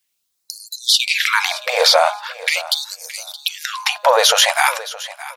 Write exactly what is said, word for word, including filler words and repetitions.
Seguir la limpieza de todo tipo de sociedad.